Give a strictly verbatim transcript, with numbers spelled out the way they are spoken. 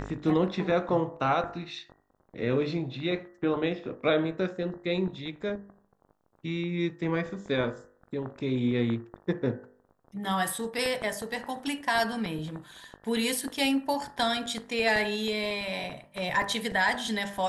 Se tu não tiver contatos, é, hoje em dia, pelo menos para mim, tá sendo quem indica que tem mais sucesso. Tem um Q I aí. Não, é super, é super complicado mesmo. Por isso que é importante ter aí é, é, atividades, né,